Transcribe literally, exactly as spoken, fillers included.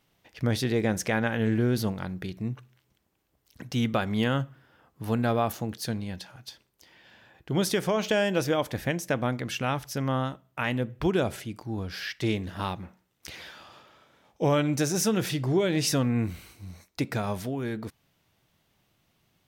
Ich möchte dir ganz gerne eine Lösung anbieten, die bei mir wunderbar funktioniert hat. Du musst dir vorstellen, dass wir auf der Fensterbank im Schlafzimmer eine Buddha-Figur stehen haben. Und das ist so eine Figur, nicht so ein dicker, wohl